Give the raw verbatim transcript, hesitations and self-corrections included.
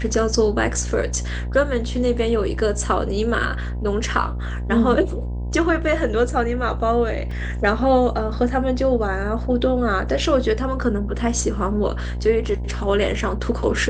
是叫做 Wexford， 专门去那边有一个草泥马农场，然后就会被很多草泥马包围，然后呃和他们就玩啊互动啊，但是我觉得他们可能不太喜欢我，就一直朝我脸上吐口水。